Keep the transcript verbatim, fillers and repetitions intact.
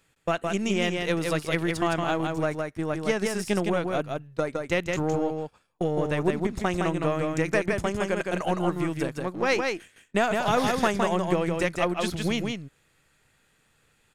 But, but in the end, end, it was it like was every, every time, time I would, I would like, like be like, yeah, this yeah, is going to work. work. I'd like, like dead, dead draw, or they wouldn't be playing an ongoing deck. They'd be playing like an, an on-reveal deck. I'm like, wait. Now, if I was playing the ongoing deck, I would just win.